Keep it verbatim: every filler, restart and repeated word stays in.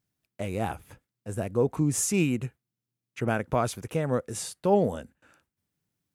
A F, as that Goku's seed, dramatic pause for the camera, is stolen